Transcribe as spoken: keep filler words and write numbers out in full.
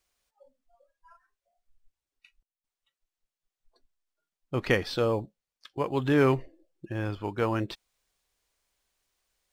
Okay, so what we'll do is we'll go into